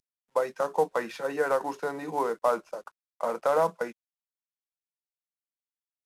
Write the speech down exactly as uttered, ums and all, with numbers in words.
baitako paisaia erakusten digu epaltzak, hartara paisaia.